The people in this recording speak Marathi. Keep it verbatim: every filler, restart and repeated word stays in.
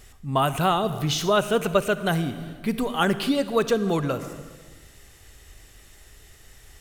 माझा विश्वासच बसत नाही की तू आणखी एक वचन मोडलंस.